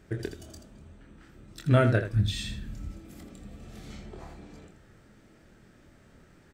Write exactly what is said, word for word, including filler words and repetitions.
but not that much.